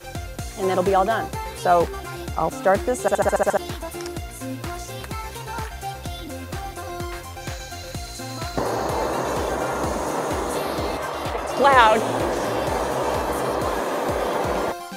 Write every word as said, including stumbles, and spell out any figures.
and it'll be all done. So I'll start this. It's loud.